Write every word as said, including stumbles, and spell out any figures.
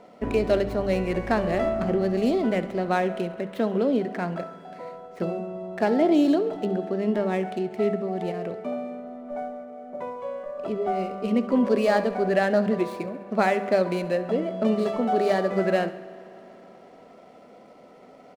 வாழ்க்கையை தொலைச்சவங்க இங்கே இருக்காங்க, அறுபதுலேயும் இந்த இடத்துல வாழ்க்கையை பெற்றவங்களும் இருக்காங்க. ஸோ கல்லறையிலும் இங்கு புதைந்த வாழ்க்கையை தேடுபவர் யாரோ? இது எனக்கும் புரியாத புதிரான ஒரு விஷயம். வாழ்க்கை அப்படின்றது உங்களுக்கும் புரியாத புதிரான